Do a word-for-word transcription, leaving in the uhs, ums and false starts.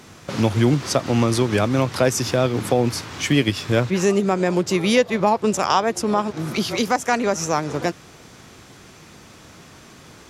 Noch jung, sagen wir mal so. Wir haben ja noch dreißig Jahre vor uns. Schwierig, ja. Wir sind nicht mal mehr motiviert, überhaupt unsere Arbeit zu machen. Ich, ich weiß gar nicht, was ich sagen soll.